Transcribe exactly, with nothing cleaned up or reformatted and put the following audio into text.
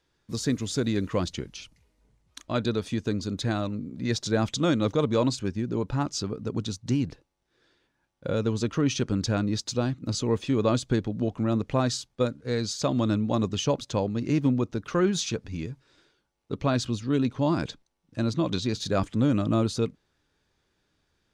the central city in Christchurch. I did a few things in town yesterday afternoon. I've got to be honest with you, there were parts of it that were just dead. Uh, there was a cruise ship in town yesterday. I saw a few of those people walking around the place, but as someone in one of the shops told me, even with the cruise ship here, the place was really quiet. And it's not just yesterday afternoon. I noticed that